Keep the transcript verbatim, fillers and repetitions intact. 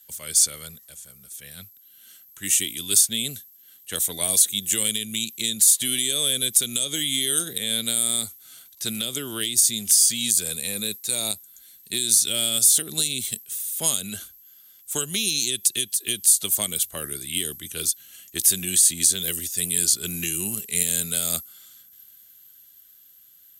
oh five point seven F M The Fan. Appreciate you listening. Jeff Orlowski joining me in studio, and it's another year, and uh, it's another racing season, and it uh, is uh, certainly fun. For me, it's it's it's the funnest part of the year because it's a new season. Everything is anew, and uh,